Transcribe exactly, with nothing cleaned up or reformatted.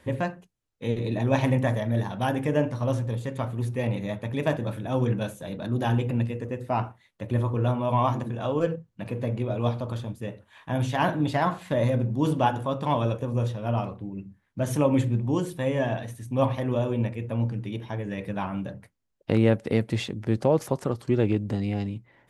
تكلفك إيه، الالواح اللي انت هتعملها. بعد كده انت خلاص انت مش هتدفع فلوس تاني، هي التكلفه هتبقى في الاول بس، هيبقى لود عليك انك انت تدفع التكلفه كلها مره واحده في الاول، انك انت تجيب الواح طاقه شمسيه. انا مش عارف مش عارف هي بتبوظ بعد فتره ولا بتفضل شغاله على طول، بس لو مش بتبوظ فهي استثمار حلو قوي انك انت ممكن تجيب حاجه زي كده عندك. هي بت... هي بتش... بتقعد فترة طويلة جدا يعني.